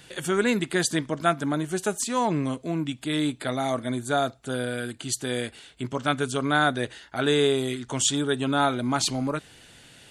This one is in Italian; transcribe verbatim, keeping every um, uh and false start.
Fevelin di questa importante manifestazione, un di che ha organizzato eh, queste importanti giornate alle il Consiglio regionale Massimo Moratti.